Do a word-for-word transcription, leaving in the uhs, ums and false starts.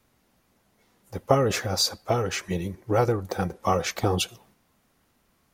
The parish has a parish meeting rather than the parish council.